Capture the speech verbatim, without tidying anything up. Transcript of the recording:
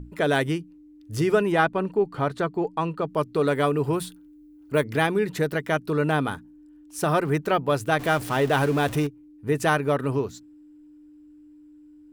का लागि जीवनयापनको खर्चको अङ्क पत्तो लगाउनुहोस् र ग्रामीण क्षेत्रका तुलनामा सहरभित्र बस्दाका फाइदाहरूमाथि विचार गर्नुहोस्।